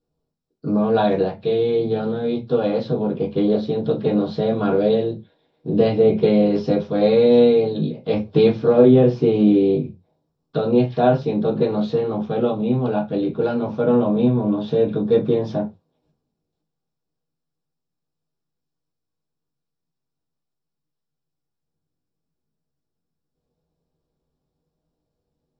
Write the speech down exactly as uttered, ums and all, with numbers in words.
No, la verdad es que yo no he visto eso porque es que yo siento que, no sé, Marvel, desde que se fue el Steve Rogers y Tony Stark, siento que, no sé, no fue lo mismo, las películas no fueron lo mismo, no sé, ¿tú qué piensas?